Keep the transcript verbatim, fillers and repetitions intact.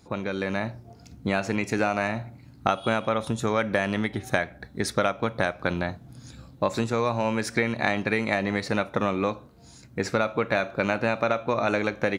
Open कर लेना है। यहाँ से नीचे जाना है, आपको यहाँ पर ऑप्शन शो होगा डायनेमिक इफेक्ट, इस पर आपको टैप करना है। ऑप्शन शो होगा home screen entering animation after unlock, इस पर आपको टैप करना है। तो यहाँ पर आपको अलग अलग तरीके